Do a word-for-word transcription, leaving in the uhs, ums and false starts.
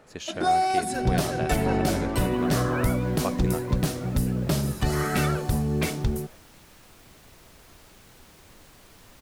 és két olyan lehet előttünk Patinak.